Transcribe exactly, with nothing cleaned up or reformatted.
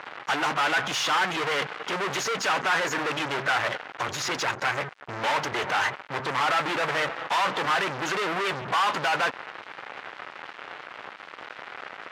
अल्लाह ताला की शान यह है कि वो जिसे चाहता है जिंदगी देता है और जिसे चाहता है मौत देता है। वो तुम्हारा भी रब है और तुम्हारे गुजरे हुए बाप दादा